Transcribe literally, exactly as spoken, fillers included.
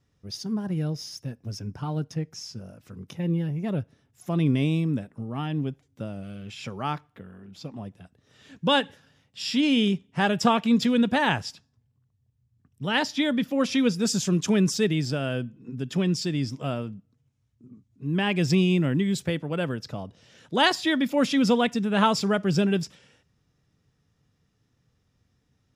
There was somebody else that was in politics uh, from Kenya. He got a funny name that rhymed with uh, Chirac or something like that. But she had a talking to in the past. Last year before she was, this is from Twin Cities, uh, the Twin Cities uh, magazine or newspaper, whatever it's called. Last year before she was elected to the House of Representatives,